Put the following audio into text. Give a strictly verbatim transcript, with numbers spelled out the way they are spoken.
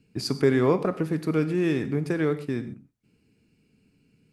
e superior para a prefeitura de, do interior aqui.